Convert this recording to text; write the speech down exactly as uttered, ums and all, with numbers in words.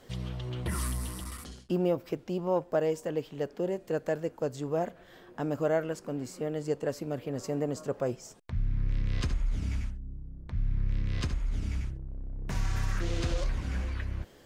Y mi objetivo para esta legislatura es tratar de coadyuvar a mejorar las condiciones de atraso y marginación de nuestro país.